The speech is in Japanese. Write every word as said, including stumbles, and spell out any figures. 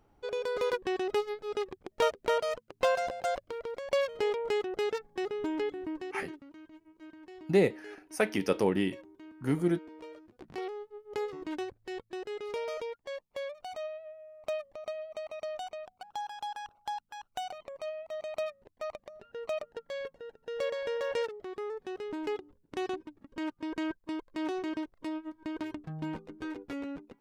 はい。で、さっき言った通り、Google